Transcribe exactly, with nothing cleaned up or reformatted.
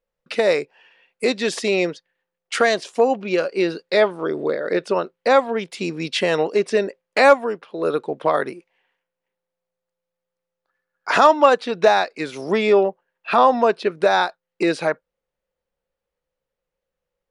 Okay, it just seems transphobia is everywhere. It's on every T V channel. It's in every political party. How much of that is real? How much of that is hyperbole?